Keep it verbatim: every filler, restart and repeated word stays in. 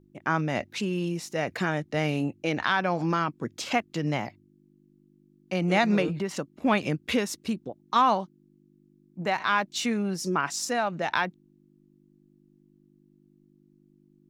I'm at peace, that kind of thing. And I don't mind protecting that. And that mm-hmm. may disappoint and piss people off that I choose myself, that I